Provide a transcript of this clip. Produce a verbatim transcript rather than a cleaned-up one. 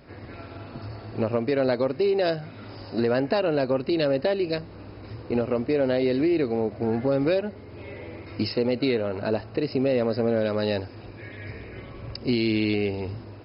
Nos rompieron la cortina, levantaron la cortina metálica y nos rompieron ahí el vidrio, como, como pueden ver, y se metieron a las tres y media más o menos de la mañana. Y